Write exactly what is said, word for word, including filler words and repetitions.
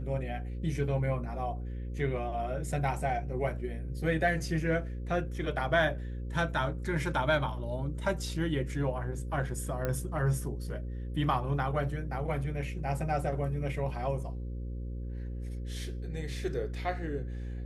很多年一直都没有拿到这个三大赛的冠军，所以但是其实他这个打败他打正式打败马龙，他其实也只有二十二十四二十四二十四五岁，比马龙拿冠军拿冠军的拿三大赛冠军的时候还要早。是那个是的，他是